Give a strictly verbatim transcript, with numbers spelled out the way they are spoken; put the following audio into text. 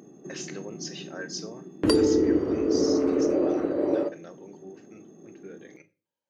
Es lohnt sich also, dass wir uns diesen Wahlen in Erinnerung rufen und würdigen.